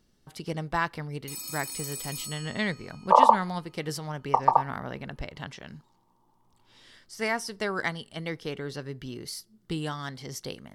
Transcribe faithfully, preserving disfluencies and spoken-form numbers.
to get him back and redirect his attention in an interview, which is normal. If a kid doesn't want to be there, they're not really going to pay attention. So they asked if there were any indicators of abuse beyond his statement.